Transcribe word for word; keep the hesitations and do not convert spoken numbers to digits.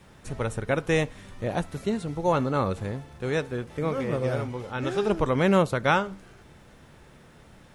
Gracias por acercarte. Eh, ah, tus tienes un poco abandonados, ¿eh? Te voy a, te tengo no que quedar un poco. A nosotros, por lo menos, acá.